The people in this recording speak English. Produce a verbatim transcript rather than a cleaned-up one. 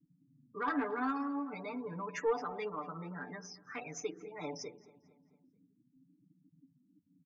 run around and then, you know, throw something or something, uh, just hide and seek, hide and seek.